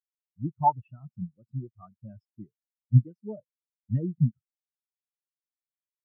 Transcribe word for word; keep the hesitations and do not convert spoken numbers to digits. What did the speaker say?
We call the shots on what's in your podcast here. And guess what? Now you can